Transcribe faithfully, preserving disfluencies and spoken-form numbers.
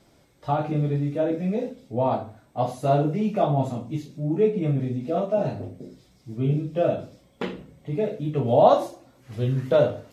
था की अंग्रेजी क्या लिख देंगे, वार। अब सर्दी का मौसम, इस पूरे की अंग्रेजी क्या होता है, विंटर। ठीक है, इट वॉज विंटर।